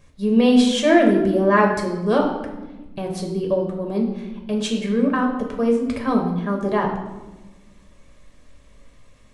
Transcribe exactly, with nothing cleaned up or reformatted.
"You may surely be allowed to look," answered the old woman, and she drew out the poisoned comb and held it up.